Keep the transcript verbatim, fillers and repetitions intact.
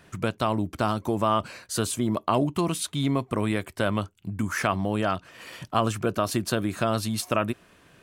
Žbeta Luptáková se svým autorským projektem Duša moja. Alžbeta sice vychází z tradice